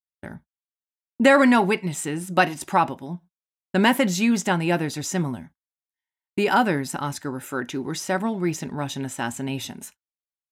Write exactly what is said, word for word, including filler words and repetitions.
There were no witnesses, but it's probable. The methods used on the others are similar. The others Oscar referred to were several recent Russian assassinations.